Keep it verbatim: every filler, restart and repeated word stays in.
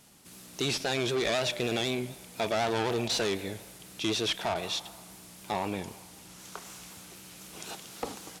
These things we ask in the name of our Lord and Savior, Jesus Christ. Amen.